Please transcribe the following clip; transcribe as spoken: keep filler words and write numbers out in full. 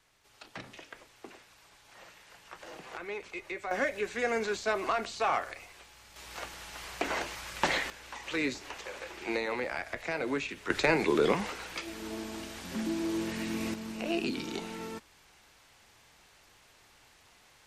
I mean, if I hurt your feelings or something, I'm sorry. Please, uh, Naomi, I, I kind of wish you'd pretend a little. Hey.